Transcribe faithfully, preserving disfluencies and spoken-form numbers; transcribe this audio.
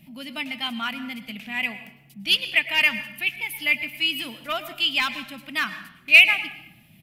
గుదిబండగా మారిందని తెలిపారు. దీని ప్రకారం ఫిట్నెస్ లెట్ ఫీజు రోజుకి యాభై చొప్పున ఏడాది